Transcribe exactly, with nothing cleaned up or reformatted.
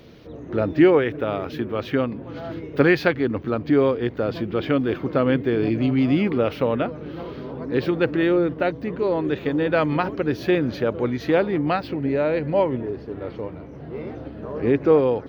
Planteó esta situación, Tresa, que nos planteó esta situación de justamente de dividir la zona. Es un despliegue táctico donde genera más presencia policial y más unidades móviles en la zona. Esto